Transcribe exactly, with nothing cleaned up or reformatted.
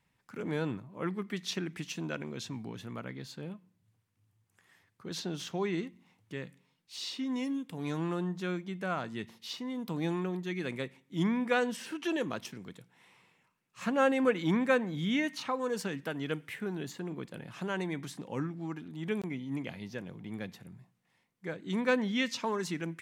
그러면 얼굴빛을 비춘다는 것은 무엇을 말하겠어요? 그것은 소위 이게 신인 동형론적이다. 이제 신인 동형론적이다. 그러니까 인간 수준에 맞추는 거죠. 하나님을 인간 이해 차원에서 일단 이런 표현을 쓰는 거잖아요. 하나님이 무슨 얼굴 이런 게 있는 게 아니잖아요. 우리 인간처럼. 그러니까 인간 이해 차원에서 이런